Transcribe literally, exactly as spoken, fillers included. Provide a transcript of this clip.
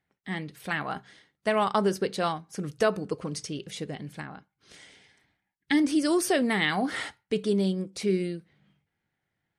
and flour. There are others which are sort of double the quantity of sugar and flour. And he's also now beginning to